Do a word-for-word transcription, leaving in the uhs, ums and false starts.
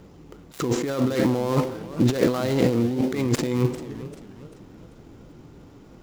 Sophia Blackmore Jack Lai and Wu Peng Seng